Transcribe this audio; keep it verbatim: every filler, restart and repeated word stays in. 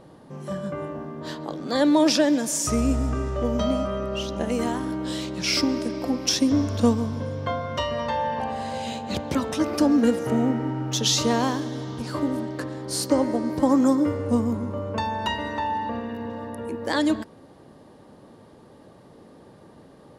Al ne može na silu ništa, ja još uvek učim to. Jer prokleto me vučeš, ja bih uvek s tobom ponovo. I danju